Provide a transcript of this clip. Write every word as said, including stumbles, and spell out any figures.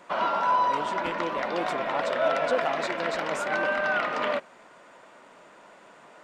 连续面对两位左打者，这打的现在上到三垒。